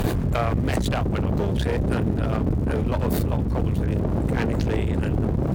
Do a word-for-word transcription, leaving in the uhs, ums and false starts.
uh, messed up when I bought it, and uh, there were a lot of, lot of problems with it mechanically, and